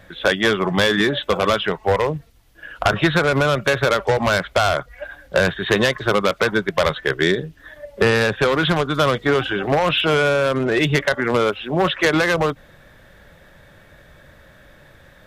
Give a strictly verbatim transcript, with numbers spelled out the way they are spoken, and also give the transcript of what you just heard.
της Αγίας Ρουμέλης, στο θαλάσσιο χώρο. Αρχίσαμε με έναν τέσσερα κόμμα επτά ε, στις εννιά και σαράντα πέντε την Παρασκευή. Ε, θεωρήσαμε ότι ήταν ο κύριος σεισμός, ε, είχε κάποιους μετασεισμούς και λέγαμε ότι